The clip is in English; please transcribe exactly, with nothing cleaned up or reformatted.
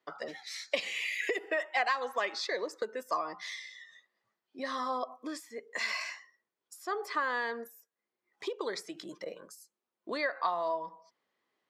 something. And I was like, sure, let's put this on. Y'all, listen, sometimes people are seeking things. We're all